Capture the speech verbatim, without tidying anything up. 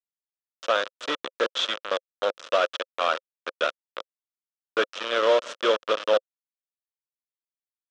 scientific achievement of such a kind as that. The generosity of the noble